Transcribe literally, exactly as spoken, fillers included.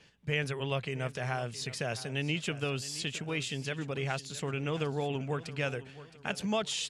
bands that were lucky enough to have success. And in each of those situations, everybody has to sort of know their role and work together. That's much